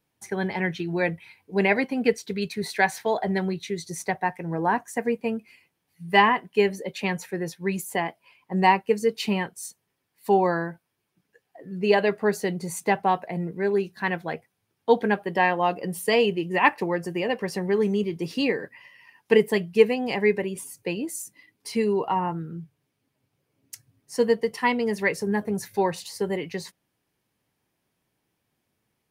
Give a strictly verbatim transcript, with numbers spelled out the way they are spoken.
masculine energy, when when everything gets to be too stressful and then we choose to step back and relax everything, that gives a chance for this reset, and that gives a chance for the other person to step up and really kind of like open up the dialogue and say the exact words that the other person really needed to hear. But it's like giving everybody space to um so that the timing is right, so nothing's forced, so that it just